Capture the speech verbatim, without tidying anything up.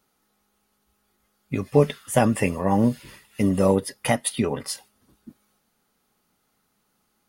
You put something wrong in those capsules.